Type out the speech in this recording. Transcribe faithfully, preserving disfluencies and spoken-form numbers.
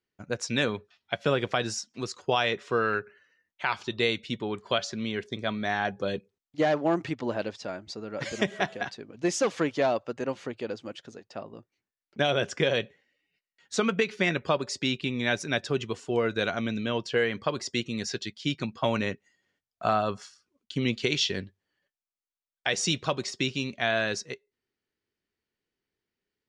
that's new. I feel like if I just was quiet for half the day, people would question me or think I'm mad, but yeah, I warn people ahead of time so they're, they don't freak out too much. They still freak out, but they don't freak out as much because I tell them. No, that's good. So I'm a big fan of public speaking, and, as, and I told you before that I'm in the military, and public speaking is such a key component of communication. I see public speaking as a,